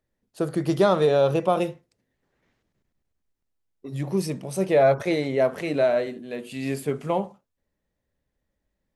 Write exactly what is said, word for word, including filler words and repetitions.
Sauf que quelqu'un avait euh, réparé. Et du coup, c'est pour ça qu'après, après, il a, il a utilisé ce plan.